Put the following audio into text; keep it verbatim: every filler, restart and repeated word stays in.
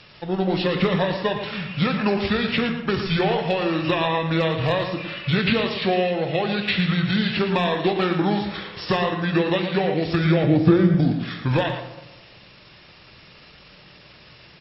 اونو مشارکت هستم. یک نکته‌ای که بسیار حائز اهمیت هست، یکی از شعارهای کلیدی که مردم امروز سر می‌دادن یا حسین یا حسین بود و